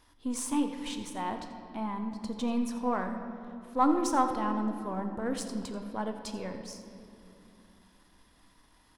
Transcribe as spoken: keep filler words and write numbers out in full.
"He's safe," she said, and, to Jane's horror, flung herself down on the floor and burst into a flood of tears.